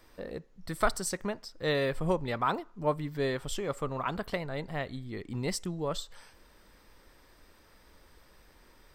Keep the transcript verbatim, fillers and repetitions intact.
det første segment, øh, forhåbentlig er mange, hvor vi vil forsøge at få nogle andre klaner ind her i, i næste uge også.